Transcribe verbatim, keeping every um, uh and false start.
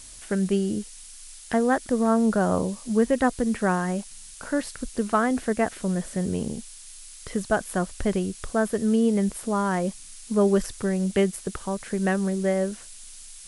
from thee. I let the wrong go, withered up and dry, cursed with divine forgetfulness in me. 'Tis but self-pity, pleasant, mean, and sly, low whispering bids the paltry memory live.